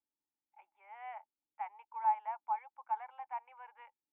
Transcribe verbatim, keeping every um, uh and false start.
ஐயே, தண்ணி குழாயில பழுப்பு கலர்ல தண்ணி வருது.